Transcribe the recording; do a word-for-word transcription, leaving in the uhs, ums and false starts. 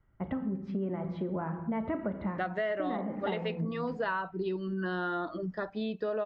Davvero, con le fake news apri un, un capitolo